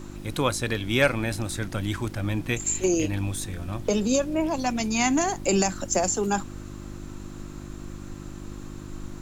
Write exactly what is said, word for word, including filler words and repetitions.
Esto va a ser el viernes, ¿no es cierto?, allí justamente sí. en el museo, ¿no? El viernes a la mañana en la, se hace una